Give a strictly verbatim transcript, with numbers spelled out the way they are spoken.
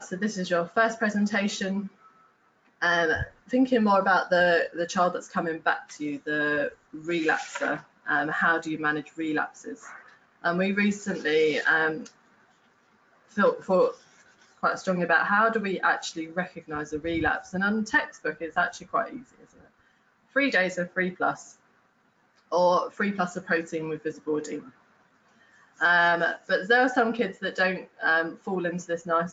So this is your first presentation, and thinking more about the, the child that's coming back to you, the relapser, um, how do you manage relapses? And we recently um, thought, thought quite strongly about how do we actually recognise a relapse, and on textbook it's actually quite easy, isn't it? Three days of three plus, or three plus of protein with visible edema. Um, but there are some kids that don't um, fall into this nice